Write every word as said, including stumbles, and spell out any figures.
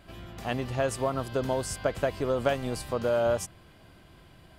and it has one of the most spectacular venues for the